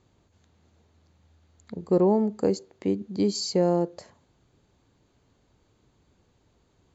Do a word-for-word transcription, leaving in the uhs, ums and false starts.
громкость пятьдесят